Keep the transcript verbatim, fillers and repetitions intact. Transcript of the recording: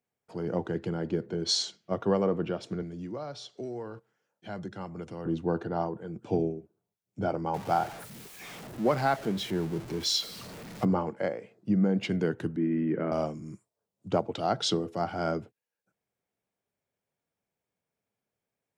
Okay, can I get this a correlative adjustment in the U S or have the competent authorities work it out and pull that amount back? What happens here with this amount A? You mentioned there could be um, double tax. So if I have